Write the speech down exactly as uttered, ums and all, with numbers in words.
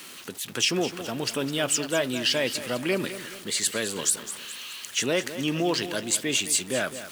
Почему? Потому что, не обсуждая, не решая эти проблемы вместе с производством, человек не может обеспечить себя